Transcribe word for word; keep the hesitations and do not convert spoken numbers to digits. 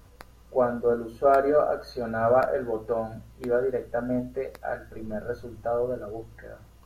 Cuando el usuario accionaba el botón, iba directamente al primer resultado de la búsqueda.